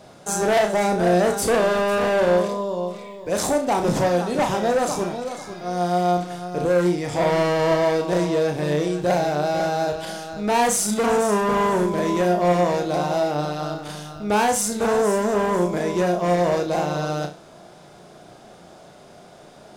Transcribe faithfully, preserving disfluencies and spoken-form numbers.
زرقم تو بخون دم پایینی رو همه بخونم. ریحانه حیدر مظلومه عالم مظلومه عالم